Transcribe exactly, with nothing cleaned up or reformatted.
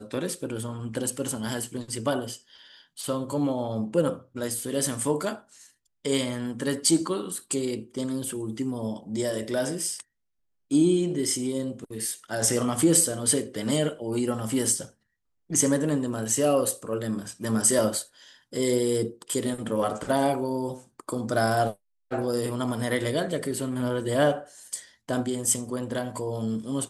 actores, pero son tres personajes principales. Son como, bueno, la historia se enfoca en tres chicos que tienen su último día de clases y deciden pues hacer una fiesta, no sé, tener o ir a una fiesta. Y se meten en demasiados problemas, demasiados. Eh, quieren robar trago, comprar algo de una manera ilegal, ya que son menores de edad. También se encuentran con unos